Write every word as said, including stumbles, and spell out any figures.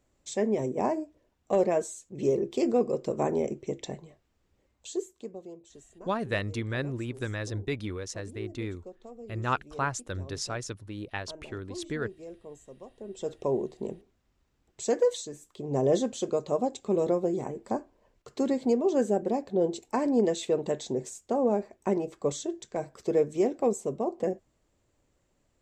pieczenia jaj oraz wielkiego gotowania i pieczenia. Why then do men leave them as ambiguous as they do, and not class them decisively as purely spiritual? Przed południem. Przede wszystkim należy przygotować kolorowe jajka, których nie może zabraknąć ani na świątecznych stołach, ani w koszyczkach, które w Wielką Sobotę